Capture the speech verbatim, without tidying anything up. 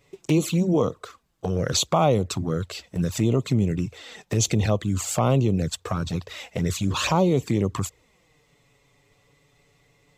If you work or aspire to work in the theater community, this can help you find your next project. And if you hire theater professionals,